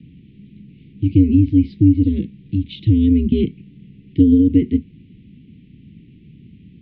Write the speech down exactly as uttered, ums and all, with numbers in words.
You can easily squeeze it out each time and get the little bit that